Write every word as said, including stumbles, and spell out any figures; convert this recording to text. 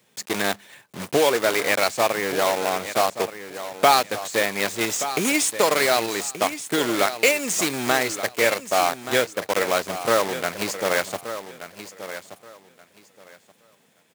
puolivälieräsarjoja ollaan saatu päätökseen. Ja siis historiallista, kyllä, ensimmäistä kertaa göteborgilaisen Frölundan historiassa.